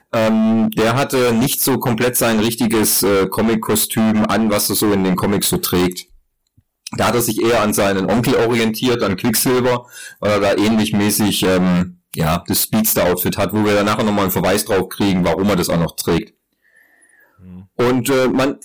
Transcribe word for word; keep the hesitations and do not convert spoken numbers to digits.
Ähm, der hatte nicht so komplett sein richtiges äh, Comic-Kostüm an, was er so in den Comics so trägt. Da hat er sich eher an seinen Onkel orientiert, an Quicksilver, weil er da ähnlich mäßig ähm, ja das Speedster-Outfit hat, wo wir dann nachher nochmal einen Verweis drauf kriegen, warum er das auch noch trägt. Mhm. Und äh, man